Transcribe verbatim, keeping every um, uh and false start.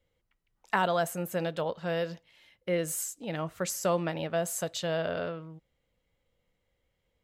adolescence and adulthood is, you know, for so many of us, such a